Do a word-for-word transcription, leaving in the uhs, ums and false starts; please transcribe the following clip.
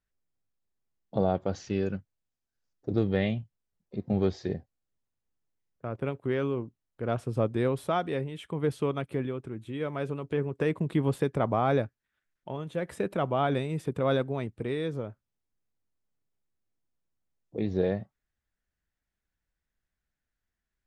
Olá, parceiro. Tudo bem? E com você? Tá tranquilo, graças a Deus. Sabe, a gente conversou naquele outro dia, mas eu não perguntei com que você trabalha. Onde é que você trabalha, hein? Você trabalha em alguma empresa? Pois é,